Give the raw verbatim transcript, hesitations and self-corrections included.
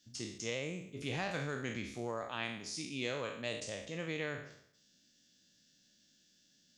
Today, if you haven't heard me before, I'm the C E O at MedTech Innovator.